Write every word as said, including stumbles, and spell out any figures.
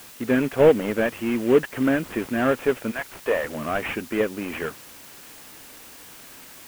He then told me that he would commence his narrative the next day when I should be at leisure.